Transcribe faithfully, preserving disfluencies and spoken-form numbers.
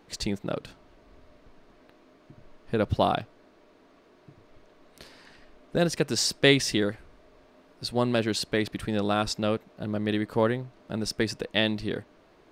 sixteenth note. Hit apply. Then it's got this space here. This one measure space between the last note and my MIDI recording, and the space at the end here.